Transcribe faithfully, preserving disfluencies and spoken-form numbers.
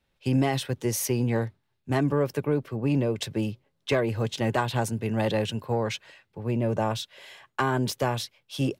he met with this senior member of the group, who we know to be Gerry Hutch. Now, that hasn't been read out in court, but we know that. And that he